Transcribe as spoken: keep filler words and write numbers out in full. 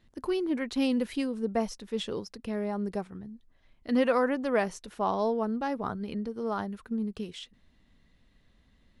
The Queen had retained a few of the best officials to carry on the government, and had ordered the rest to fall one by one into the line of communication.